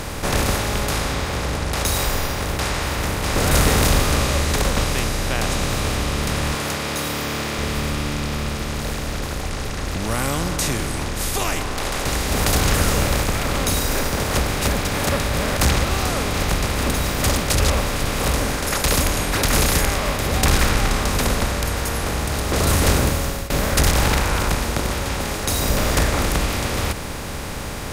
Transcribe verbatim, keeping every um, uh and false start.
Round two, fight!